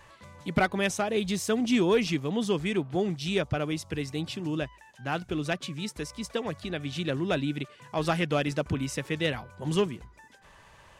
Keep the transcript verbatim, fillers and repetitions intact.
E para começar a edição de hoje, vamos ouvir o bom dia para o ex-presidente Lula, dado pelos ativistas que estão aqui na Vigília Lula Livre, aos arredores da Polícia Federal. Vamos ouvir.